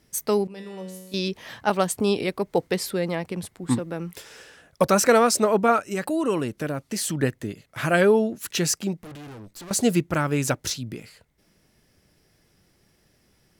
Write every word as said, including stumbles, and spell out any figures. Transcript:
s tou minulostí a vlastně jako popisuje nějakým způsobem. Hmm. Otázka na vás na oba, jakou roli teda ty Sudety hrajou v českým podílu? Co vlastně vyprávějí za příběh?